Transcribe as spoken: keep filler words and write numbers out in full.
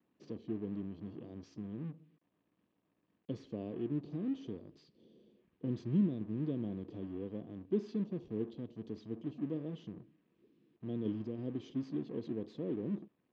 dafür, wenn die mich nicht ernst nehmen. Es war eben kein Scherz. Und niemanden, der meine Karriere ein bisschen verfolgt hat, wird das wirklich überraschen. Meine Lieder habe ich schließlich aus Überzeugung